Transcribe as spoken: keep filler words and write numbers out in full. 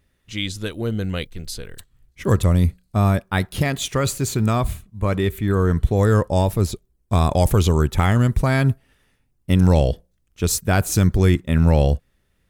strategies that women might consider? Sure, Tony. Uh, I can't stress this enough, but if your employer offers uh, offers a retirement plan, enroll. Just that simply, enroll.